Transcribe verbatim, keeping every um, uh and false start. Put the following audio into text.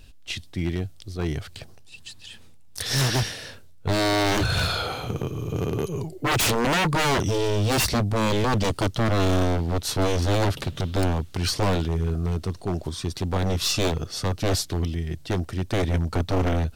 четыре заявки. Все четыре. Очень много, и если бы люди, которые вот свои заявки туда прислали на этот конкурс, если бы они все соответствовали тем критериям, которые